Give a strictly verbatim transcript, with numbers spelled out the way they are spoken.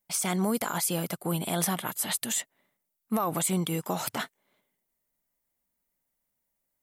mielessään muita asioita kuin Elsan ratsastus. Vauva syntyy kohta.